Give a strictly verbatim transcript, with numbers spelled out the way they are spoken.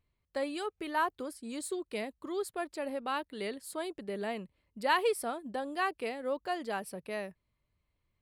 तइयो पिलातुस यीशुकेँ क्रूस पर चढ़यबाक लेल सौंपि देलनि जाहिसँ दंगाकेँ रोकल जा सकय।